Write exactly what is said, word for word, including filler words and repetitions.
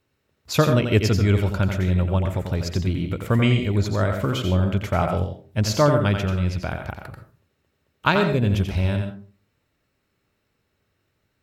Certainly, it's a beautiful country and a wonderful place to be, but for me, it was where I first learned to travel and started my journey as a backpacker. I had been in Japan